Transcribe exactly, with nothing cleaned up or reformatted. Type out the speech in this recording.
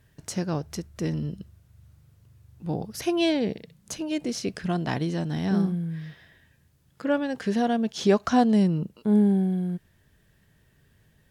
제가 어쨌든 뭐 생일 챙기듯이 그런 날이잖아요. 음. 그러면 그 사람을 기억하는 음.